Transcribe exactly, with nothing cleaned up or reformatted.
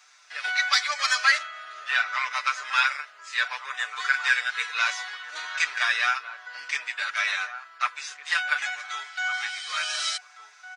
Ya, mungkin Pak Jo mau nambahin? Ya, kalau kata Semar, siapapun yang bekerja dengan ikhlas, mungkin kaya, mungkin tidak kaya, tapi setiap kali butuh, duit itu ada.